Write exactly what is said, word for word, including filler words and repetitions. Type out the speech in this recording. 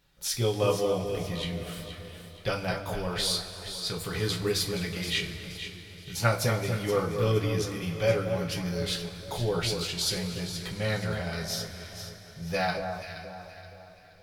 skill level because you've done that course. So for his risk mitigation, it's not saying that your ability is any better going through this course. It's just saying that the commander has that